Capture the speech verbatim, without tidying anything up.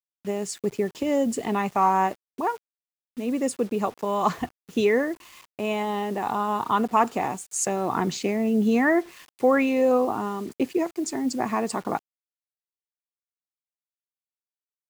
this with your kids. And I thought, well, maybe this would be helpful here and uh, on the podcast. So I'm sharing here for you um, if you have concerns about how to talk about